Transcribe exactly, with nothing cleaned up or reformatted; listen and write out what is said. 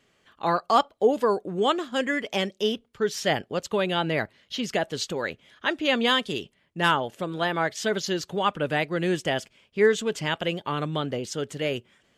are up over one hundred eight percent. What's going on there? She's got the story. I'm Pam Yankee. Now, from the Landmark Services Cooperative Agri-News Desk, here's what's happening on a Monday. So today,